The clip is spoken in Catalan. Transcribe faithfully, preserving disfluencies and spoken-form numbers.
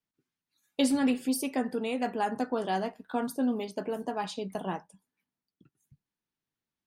És un edifici cantoner de planta quadrada que consta només de planta baixa i terrat.